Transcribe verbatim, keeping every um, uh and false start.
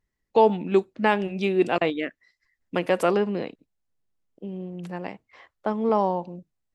ก้มลุกนั่งยืนอะไรเงี้ยมันก็จะเริ่มเหนื่อยอืมนั่นแหละต้องลอง